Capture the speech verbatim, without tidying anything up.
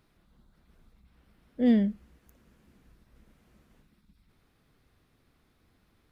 응.